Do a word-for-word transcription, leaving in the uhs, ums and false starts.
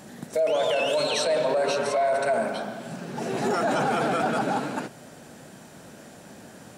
Felt like I'd won the same election five times.